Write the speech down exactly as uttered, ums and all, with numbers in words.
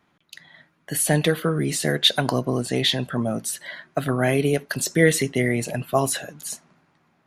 The Center for Research on Globalization promotes a variety of conspiracy theories and falsehoods.